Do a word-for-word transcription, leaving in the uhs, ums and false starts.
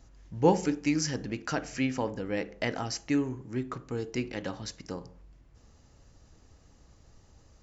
Both victims had to be cut free from the wreck and are still recuperating at the hospital.